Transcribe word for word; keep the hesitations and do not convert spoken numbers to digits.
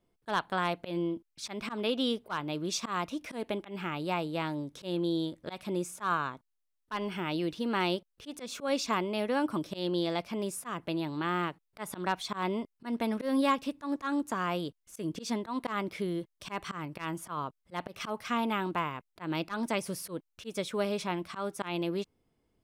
กลับกลายเป็นฉันทำได้ดีกว่าในวิชาที่เคยเป็นปัญหาใหญ่อย่างเคมีและคณิตศาสตร์ปัญหาอยู่ที่ไมค์ที่จะช่วยฉันในเรื่องของเคมีและคณิตศาสตร์เป็นอย่างมากแต่สำหรับฉันมันเป็นเรื่องยากที่ต้องตั้งใจสิ่งที่ฉันต้องการคือแค่ผ่านการสอบและไปเข้าค่ายนางแบบแต่ไมค์ตั้งใจสุดๆที่จะช่วยให้ฉันเข้าใจในวิ